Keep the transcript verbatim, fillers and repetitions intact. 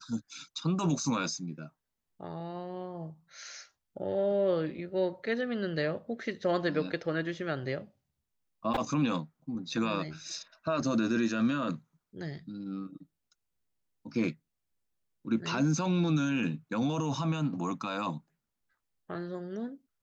천도복숭아였습니다. 아, 어, 이거 꽤 재밌는데요? 혹시 저한테 몇 네. 개 더 내주시면 안 돼요? 아, 그럼요. 그럼 제가 네, 하나 더 내드리자면, 네, 음, 오케이. 우리 네. 반성문을 영어로 하면 뭘까요? 반성문?